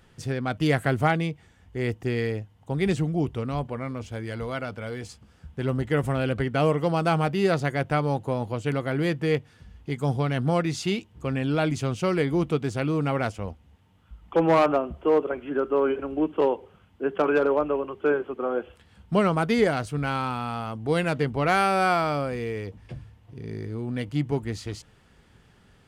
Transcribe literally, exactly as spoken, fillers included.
de Matías Calfani, este, con quien es un gusto, ¿no?, ponernos a dialogar a través de los micrófonos del espectador. ¿Cómo andás, Matías? Acá estamos con José Lo Calvete y con Jones Morris y con el Alison Sol. El gusto, te saludo, un abrazo. ¿Cómo andan? Todo tranquilo, todo bien. Un gusto de estar dialogando con ustedes otra vez. Bueno, Matías, una buena temporada, eh, eh, un equipo que se